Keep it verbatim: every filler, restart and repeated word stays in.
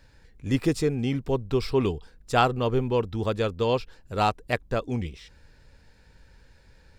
লিখেছেন নীলপদ্ম ষোল, চার নভেম্বর, দুহাজার দশ, রাত একটা উনিশ